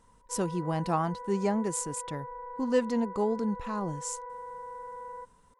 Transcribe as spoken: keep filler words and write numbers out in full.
So he went on to the youngest sister, who lived in a golden palace.